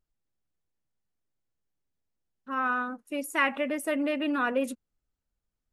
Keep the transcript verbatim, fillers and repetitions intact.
हाँ, फिर Saturday Sunday भी नॉलेज।